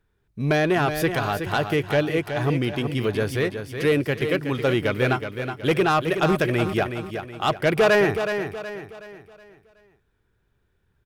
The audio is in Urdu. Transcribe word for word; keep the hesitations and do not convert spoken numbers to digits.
میں نے آپ سے کہا تھا کہ کل ایک اہم میٹنگ کی وجہ سے ٹرین کا ٹکٹ ملتوی کر دینا، لیکن آپ نے ابھی تک نہیں کیا۔ آپ کر کیا رہے ہیں؟